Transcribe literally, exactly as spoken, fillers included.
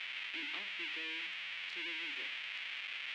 and off we go to the river.